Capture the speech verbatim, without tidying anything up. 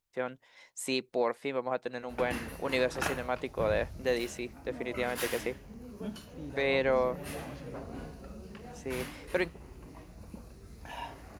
Sí, por fin vamos a tener un buen universo cinemático de, de D C, definitivamente que sí. Sí, la verdad que Pero, sí, vamos a esperar. sí, pero